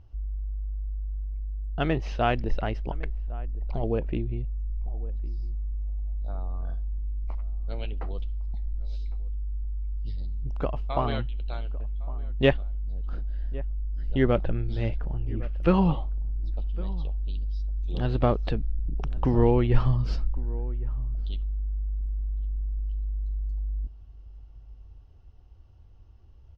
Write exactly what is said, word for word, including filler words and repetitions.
I'm inside this ice block. I'm inside this I'll wait for you here. I'll wait for you here. Uh, how many wood? How many wood? We've got a farm. Oh, yeah. Yeah. You're about to make one, you fool! I was about to grow yours. Grow yours.